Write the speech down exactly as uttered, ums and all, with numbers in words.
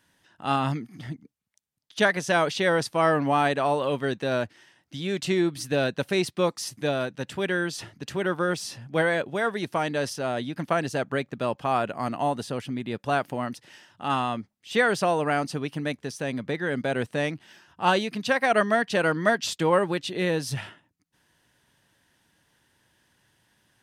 Um, check us out, share us far and wide all over the the YouTubes, the the Facebooks, the the Twitters, the Twitterverse, where wherever you find us, uh, you can find us at Break the Bell Pod on all the social media platforms. Um, share us all around so we can make this thing a bigger and better thing. Uh, you can check out our merch at our merch store, which is